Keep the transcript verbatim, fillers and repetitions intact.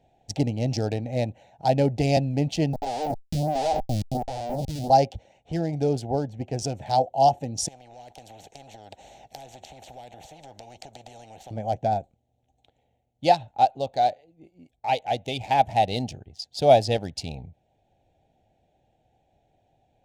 getting injured. And, and I know Dan mentioned like hearing those words because of how often Sammy Watkins was injured as a Chiefs wide receiver, but we could be dealing with something like that. Yeah, I, look, I, I, I, they have had injuries. So has every team.